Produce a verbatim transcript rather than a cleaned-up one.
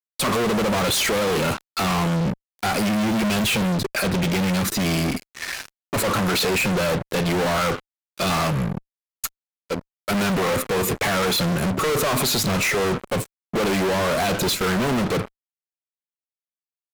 talk a little bit about Australia. Um, uh, you, you mentioned at the beginning of the of our conversation that, that you are um, a member of both the Paris and, and Perth offices. Not sure of whether you are at this very moment, but